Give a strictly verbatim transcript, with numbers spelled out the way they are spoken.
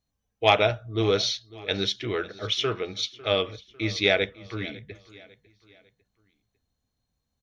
Wada, Lewis, and the steward are servants of Asiatic breed.